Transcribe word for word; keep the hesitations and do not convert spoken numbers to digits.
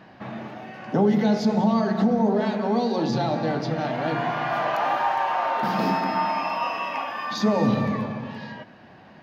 And we got some hardcore rat and rollers out there tonight, right? So,